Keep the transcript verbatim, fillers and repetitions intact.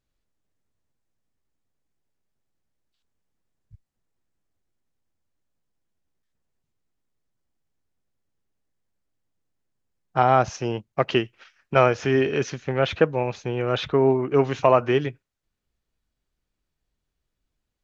Ah, sim, ok. Não, esse, esse filme eu acho que é bom, sim. Eu acho que eu, eu ouvi falar dele.